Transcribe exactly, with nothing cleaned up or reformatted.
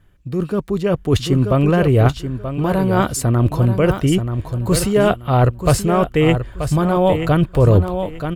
ᱫᱩᱨᱜᱟᱹᱯᱩᱡᱟᱹ ᱯᱚᱪᱷᱤᱢ ᱵᱟᱝᱞᱟ ᱨᱮᱭᱟᱜ ᱢᱟᱨᱟᱝᱼᱟᱜ, ᱥᱟᱱᱟᱢ ᱠᱷᱚᱱ ᱵᱟᱹᱲᱛᱤ ᱠᱩᱥᱤᱭᱟᱜ ᱟᱨ ᱯᱟᱥᱱᱟᱣ ᱛᱮ ᱢᱟᱱᱟᱣᱚᱜ ᱠᱟᱱ ᱯᱚᱨᱚᱵᱽ ᱾